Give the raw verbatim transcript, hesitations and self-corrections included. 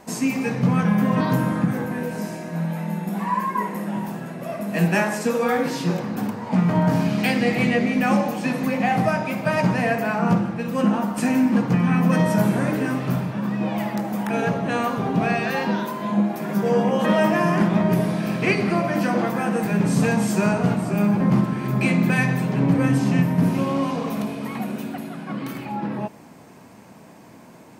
See the part of purpose, and that's to worship. And the enemy knows if we ever get back there now, it's gonna obtain the power to hurt him. But no, man, oh, I encourage all my brothers and sisters, uh, get back to the threshing floor.